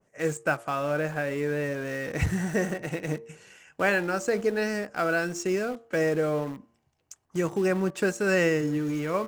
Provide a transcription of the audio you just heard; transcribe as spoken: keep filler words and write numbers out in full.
estafadores ahí de... de... Bueno, no sé quiénes habrán sido, pero yo jugué mucho ese de Yu-Gi-Oh!